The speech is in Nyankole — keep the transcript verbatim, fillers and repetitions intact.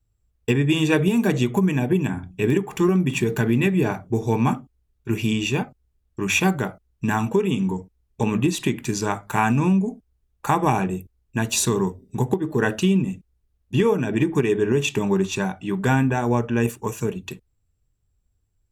Ebibinja by'engagi ikumi na bina ebirikutura omu bicweka bine bya Buhoma, Ruhiija, Rushaga na Nkuringo omu disitulikiti za Kanungu, Kabale na Kisoro nk'oku bikuratiine byona birikureebererwa ekitongole kya Uganda Wildlife Authority.